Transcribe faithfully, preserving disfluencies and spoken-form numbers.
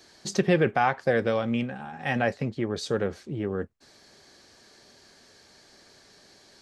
Just to pivot back there, though, I mean, uh, and I think you were sort of you were